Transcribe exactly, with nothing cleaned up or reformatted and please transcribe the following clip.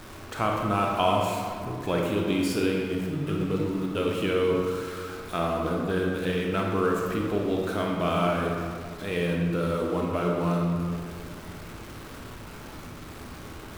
top knot off, like you'll be sitting in, in the middle of the dohyo, um, and then a number of people will come by, and uh, one by one